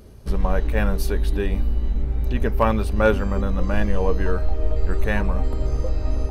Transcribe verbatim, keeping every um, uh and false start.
of my Canon six D. You can find this measurement in the manual of your, your camera.